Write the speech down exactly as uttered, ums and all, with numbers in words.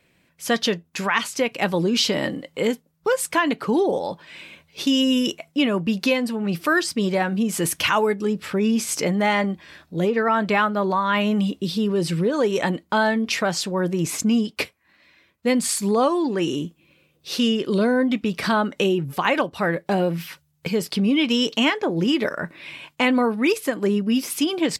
such a drastic evolution. It was kind of cool. He, you know, begins when we first meet him, he's this cowardly priest. And then later on down the line, he, he was really an untrustworthy sneak. Then slowly, he learned to become a vital part of his community and a leader. And more recently, we've seen his